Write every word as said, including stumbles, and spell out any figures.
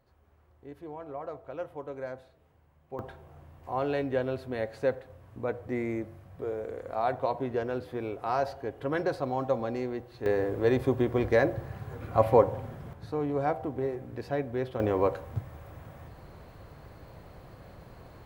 If you want a lot of color photographs, put online journals may accept, but the uh, hard copy journals will ask a tremendous amount of money which uh, very few people can afford. So you have to be decide based on your work.